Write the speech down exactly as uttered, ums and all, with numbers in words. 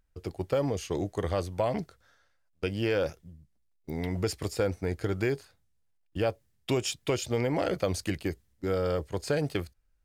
таку тему, що Укргазбанк дає безпроцентний кредит. Я точ, точно не маю там скільки е, процентів.